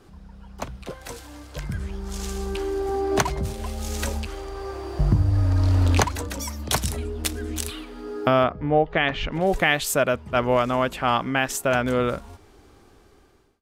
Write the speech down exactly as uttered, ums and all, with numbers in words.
Uh, mókás, mókás szerette volna, hogyha meztelenül